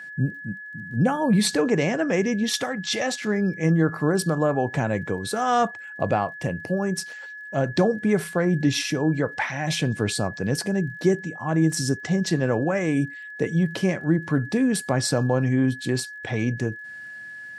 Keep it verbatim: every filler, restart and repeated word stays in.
No, you still get animated. You start gesturing and your charisma level kind of goes up about ten points. Uh, don't be afraid to show your passion for something. It's going to get the audience's attention in a way that you can't reproduce by someone who's just paid to